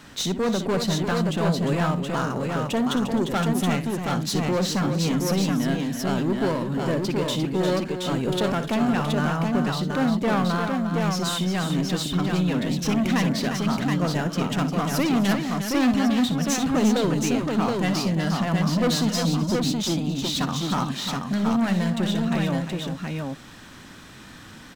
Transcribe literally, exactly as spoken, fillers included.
直播的过程当中，我要把我要专注度放在呃直播上面，所以呢，呃，如果我们的这个直播呃有受到干扰啦，或者是断掉啦，还是需要呢，就是旁边有人监看着哈，能够了解状况。所以呢，虽然他没有什么机会露脸哈，但是呢，还有忙的事情不比之一少哈。那另外呢，就是还有就是还有。